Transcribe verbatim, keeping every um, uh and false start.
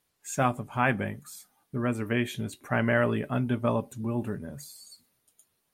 South of Highbanks, the reservation is primarily undeveloped wilderness.